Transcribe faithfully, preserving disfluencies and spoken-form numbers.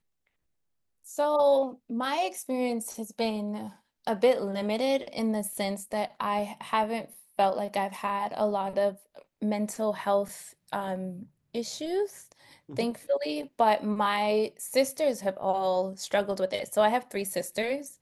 So, my experience has been a bit limited in the sense that I haven't felt like I've had a lot of mental health um, issues, Mhm. thankfully, but my sisters have all struggled with it. So, I have three sisters.